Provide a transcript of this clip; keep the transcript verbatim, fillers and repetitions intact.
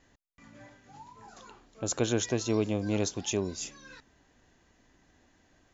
расскажи что сегодня в мире случилось